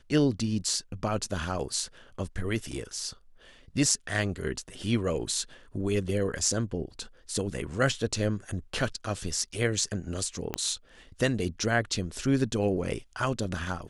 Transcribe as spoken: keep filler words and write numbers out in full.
ill deeds about the house of Pirithous. This angered the heroes who were there assembled, so they rushed at him and cut off his ears and nostrils. Then they dragged him through the doorway out of the house.